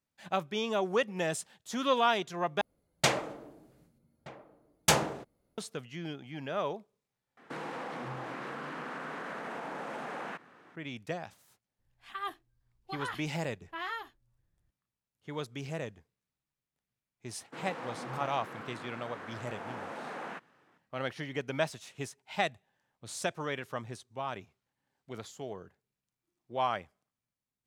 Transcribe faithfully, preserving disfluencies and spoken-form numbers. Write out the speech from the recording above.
of being a witness to the light or a most of you you know, pretty death. Huh? He was beheaded. Huh? He was beheaded. His head was cut off, in case you don't know what beheaded means. I want to make sure you get the message. His head was separated from his body with a sword. Why?